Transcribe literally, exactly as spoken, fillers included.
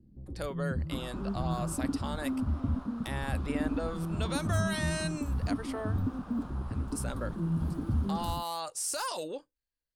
October, and uh, Cytonic at the end of November, and Evershore end of December. Uh, so